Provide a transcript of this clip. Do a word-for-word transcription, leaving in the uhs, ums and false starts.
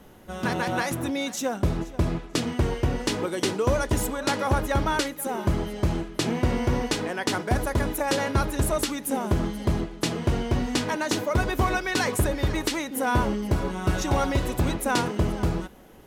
Nice to meet ya. But you know that you sweet like a hot yamarita. And I can bet I can tell her nothing so sweeter. And now she follow me, follow me like say me be Twitter. She want me to Twitter.